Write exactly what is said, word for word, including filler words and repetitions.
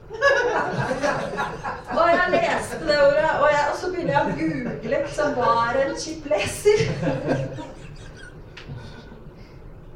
Og jeg leste det ordet, og, jeg, og så begynner jeg å google, liksom, hva er en chipleser?